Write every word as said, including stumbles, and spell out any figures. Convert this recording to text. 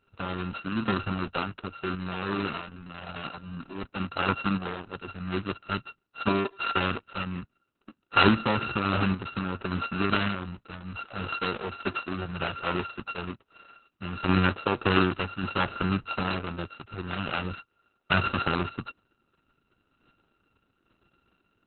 darin sieht, dass eine Bank dafür neu an, äh, an Open Pricing, wo, wo das eine Möglichkeit so sehr ähm, einfach äh, ein bisschen organisieren und ähm, also oft flexibel mit auch alles gezählt. Und so wie ich gesagt habe, dass ich Sachen nicht sage und jetzt alles, einfach alles gezählt.